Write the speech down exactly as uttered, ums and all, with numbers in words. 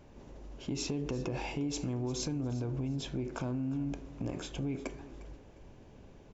He said that the haze may worsen when the winds weaken next week.